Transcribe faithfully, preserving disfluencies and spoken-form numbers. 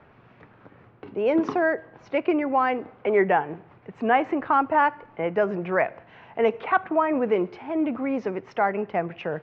the insert, stick in your wine, and you're done. It's nice and compact, and it doesn't drip. And it kept wine within ten degrees of its starting temperature